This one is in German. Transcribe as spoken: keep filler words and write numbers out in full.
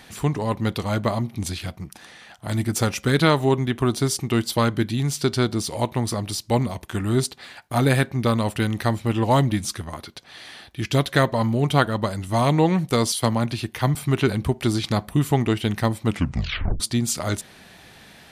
Fundort mit drei Beamten sicherten. Einige Zeit später wurden die Polizisten durch zwei Bedienstete des Ordnungsamtes Bonn abgelöst. Alle hätten dann auf den Kampfmittelräumdienst gewartet. Die Stadt gab am Montag aber Entwarnung. Das vermeintliche Kampfmittel entpuppte sich nach Prüfung durch den Kampfmitteldienst als